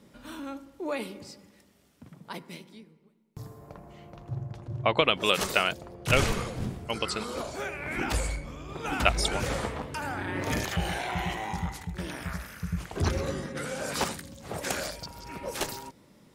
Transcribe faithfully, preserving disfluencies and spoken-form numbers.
Wait. I beg you. I've got no blood, damn it. Nope. Wrong button. That's one.